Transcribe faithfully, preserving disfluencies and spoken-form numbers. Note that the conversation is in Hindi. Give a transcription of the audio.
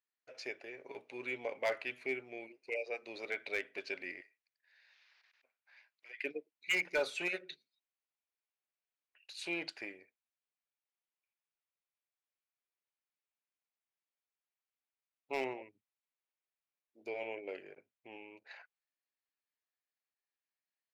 अच्छे थे वो पूरी बाकी फिर मूवी थोड़ा सा दूसरे ट्रैक पे चली गई लेकिन ठीक था स्वीट स्वीट थी हम्म दोनों लगे हम्म